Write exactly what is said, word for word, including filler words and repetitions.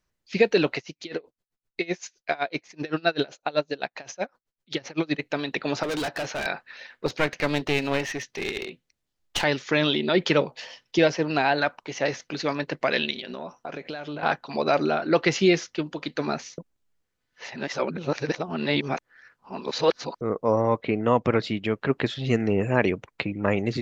Fíjate, lo que sí quiero es uh, extender una de las alas de la casa y hacerlo directamente. Como sabes, la casa pues prácticamente no es este child friendly, ¿no? Y quiero, quiero hacer una ala que sea exclusivamente para el niño, ¿no? Arreglarla, acomodarla. Lo que sí es que un poquito más. No es aún Neymar con los osos. O- Ok, no, pero sí, yo creo que eso sí es necesario, porque imagínese